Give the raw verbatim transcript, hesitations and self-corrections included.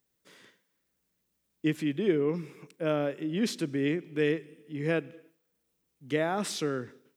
If you do, uh, it used to be that you had gas or